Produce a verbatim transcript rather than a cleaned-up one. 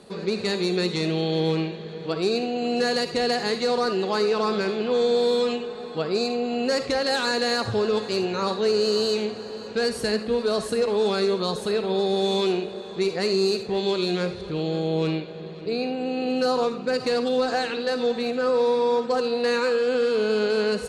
ربك بمجنون وإن لك لأجرا غير ممنون وإنك لعلى خلق عظيم فستبصر ويبصرون بأيكم المفتون إن ربك هو أعلم بمن ضل عن